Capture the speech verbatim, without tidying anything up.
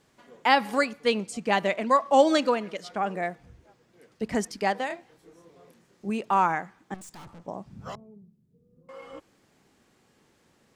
everything together, and we're only going to get stronger because together we are unstoppable.